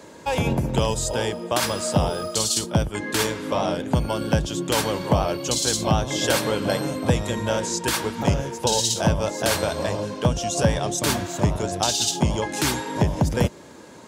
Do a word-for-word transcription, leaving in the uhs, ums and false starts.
Go stay by my side, don't you ever divide. Come on, let's just go and ride. Jump in my Chevrolet, they gonna stick with me forever, ever, eh? Don't you say I'm stupid, cause I just be your cupid.